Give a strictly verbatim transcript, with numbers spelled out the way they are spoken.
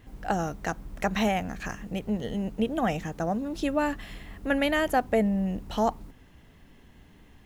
เอ่อกับกำแพงอะค่ะนิดนิดหน่อยค่ะแต่ว่าคิดว่ามันไม่น่าจะเป็นเพราะ